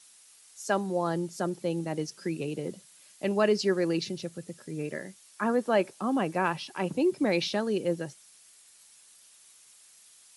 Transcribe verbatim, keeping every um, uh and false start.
someone, something that is created? And what is your relationship with the creator? I was like, oh my gosh, I think Mary Shelley is a